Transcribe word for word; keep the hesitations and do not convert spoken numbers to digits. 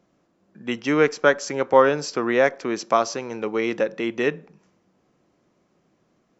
did you expect Singaporeans to react to his passing in the way that they did